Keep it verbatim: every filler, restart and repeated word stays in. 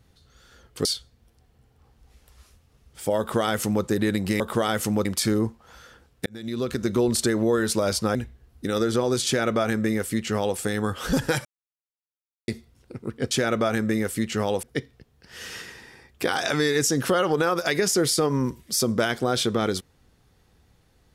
Far cry from what they did in game, far cry from what game two. And then you look at the Golden State Warriors last night. You know, there's all this chat about him being a future Hall of Famer. Chat about him being a future Hall of Famer. God, I mean, it's incredible. Now, I guess there's some some backlash about his